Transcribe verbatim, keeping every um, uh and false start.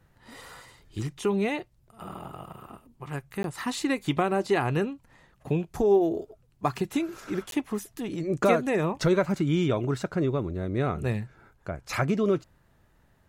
일종의 어, 뭐랄까요, 사실에 기반하지 않은 공포 마케팅 이렇게 볼 수도 있겠네요. 그러니까 저희가 사실 이 연구를 시작한 이유가 뭐냐면, 네. 그러니까 자기 돈을